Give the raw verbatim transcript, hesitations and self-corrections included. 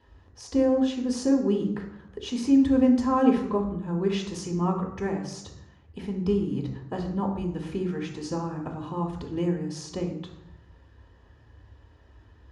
Still, she was so weak that she seemed to have entirely forgotten her wish to see Margaret dressed, if indeed that had not been the feverish desire of a half-delirious state.